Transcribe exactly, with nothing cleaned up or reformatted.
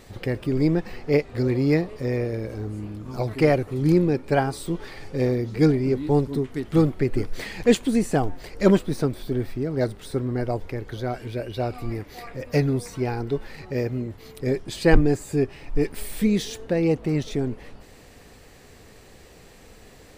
Albuquerque Lima é galeria uh, Albuquerque Lima traço uh, galeria ponto pt. A exposição é uma exposição de fotografia, aliás o professor Mamed Albuquerque já, já, já tinha uh, anunciado, uh, uh, chama-se uh, Fish Pay Attention